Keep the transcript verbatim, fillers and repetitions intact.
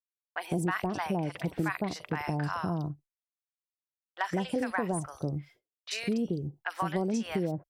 when his, when his back, back leg had been fractured by a car. car. Luckily, Luckily for Rascal, Judy, a volunteer